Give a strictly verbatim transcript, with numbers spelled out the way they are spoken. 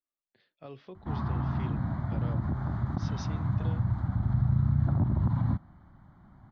El focus del film, però, se centra